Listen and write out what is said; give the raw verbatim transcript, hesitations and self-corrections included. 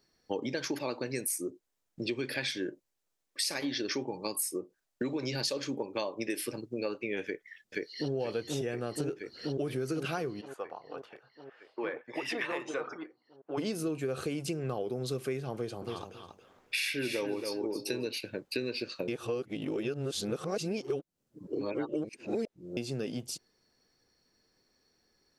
哦，一旦触发了关键词，你就会开始下意识的说广告词。如果你想消除广告，你得付他们更高的订阅费。对，我的天哪，这个我觉得这个太有意思了吧！我的天，对，我基本上这个，我一直都觉得黑镜脑洞是非常非常大的。是的，我我真的是很真的是很和有人的是很新有我我我最近的一集。